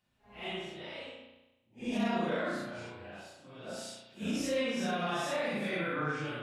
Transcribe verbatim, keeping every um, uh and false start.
And today, we have a very special guest with us. He sings uh, my second favorite version of